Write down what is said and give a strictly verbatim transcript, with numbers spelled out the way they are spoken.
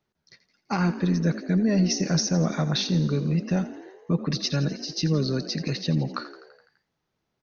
Aha Perezida Kagame yahise asaba ababishinzwe guhita bakurikirana iki kibazo kigakemuka.